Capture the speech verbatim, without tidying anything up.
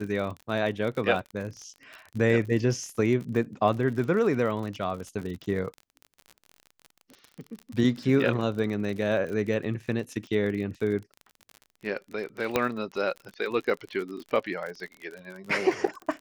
with you. I, I joke about yeah. this. They yeah. they just sleep. They, all their literally their only job is to be cute. Be cute yeah. and loving, and they get they get infinite security and food. Yeah, they they learn that, that if they look up at you with those puppy eyes, they can get anything they want.